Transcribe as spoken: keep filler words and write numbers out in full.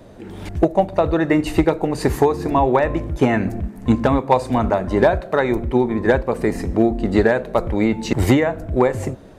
O computador identifica como se fosse uma webcam, então eu posso mandar direto para YouTube, direto para Facebook, direto para Twitch, via U S B.